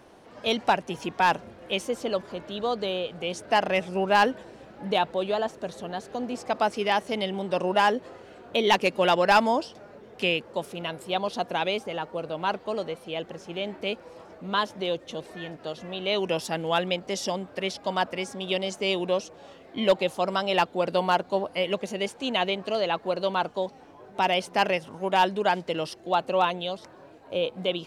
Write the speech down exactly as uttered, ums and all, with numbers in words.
el participar. Ese es el objetivo de, de esta red rural de apoyo a las personas con discapacidad en el mundo rural, en la que colaboramos, que cofinanciamos a través del acuerdo marco, lo decía el presidente, más de ochocientos mil euros anualmente, son tres coma tres millones de euros lo que forman el acuerdo marco, eh, lo que se destina dentro del acuerdo marco para esta red rural durante los cuatro años eh, de vigencia.